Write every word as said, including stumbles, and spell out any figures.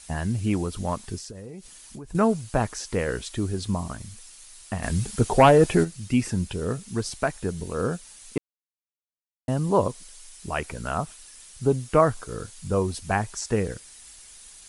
and he was wont to say, with no backstairs to his mind, and the quieter, decenter, respectabler, and looked, like enough, the darker those backstairs.